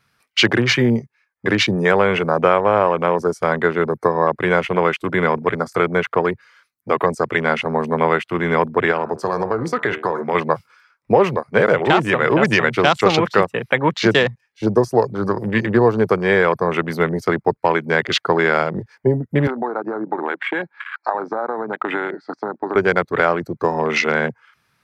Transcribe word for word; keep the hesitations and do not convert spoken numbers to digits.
Čiže Gríši, Gríši nie len, že nadáva, ale naozaj sa angažuje do toho a prináša nové študijné odbory na stredné školy. Dokonca prináša možno nové študijné odbory alebo celé nové vysoké školy. Možno, možno, neviem, časom, uvidíme, časom, uvidíme, čo, časom čo všetko. Určite, tak určite. Že, že, doslo, že do, vy, vyložene to nie je o tom, že by sme my chceli podpaliť nejaké školy a my, my, my by sme boli radi, aby boli lepšie, ale zároveň akože sa chceme pozrieť aj na tú realitu toho, že